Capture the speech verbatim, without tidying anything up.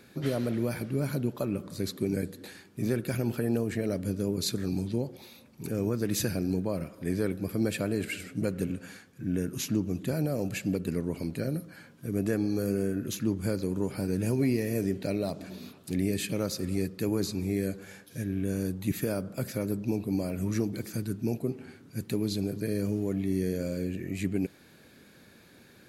يعمل واحد واحد وقلق زي سكونات، لذلك احنا ما خليناهوش يلعب، هذا هو سر الموضوع، وهذا اللي سهل المباراة. لذلك ما فماش علاش باش نبدل الأسلوب نتاعنا أو باش نبدل الروح نتاعنا، مادام الأسلوب هذا والروح هذا، الهوية هذه نتاع اللعب اللي هي الشراسة، اللي هي التوازن، هي الدفاع بأكثر عدد ممكن مع الهجوم بأكثر عدد ممكن، التوازن هذا هو اللي يجيب لنا